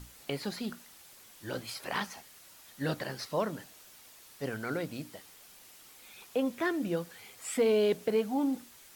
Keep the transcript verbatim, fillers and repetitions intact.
Eso sí, lo disfrazan, lo transforman, pero no lo evitan. En cambio, se preguntan